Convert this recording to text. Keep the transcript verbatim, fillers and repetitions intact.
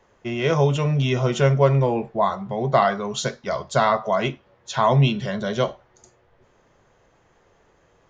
爺爺好鍾意去將軍澳環保大道食油炸鬼、炒麵艇仔粥